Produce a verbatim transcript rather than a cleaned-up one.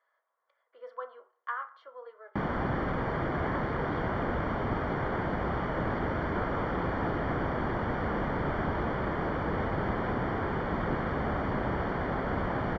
Because when you actually